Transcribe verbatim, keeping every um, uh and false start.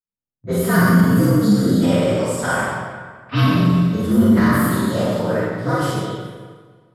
The sun is a weakly variable star, and if we would not seek it for luxury,